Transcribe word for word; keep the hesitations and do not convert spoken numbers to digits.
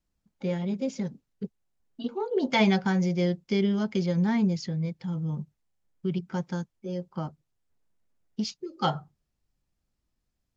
で、あれですよ。う日本みたいな感じで売ってるわけじゃないんですよね、多分。売り方っていうか。一緒か。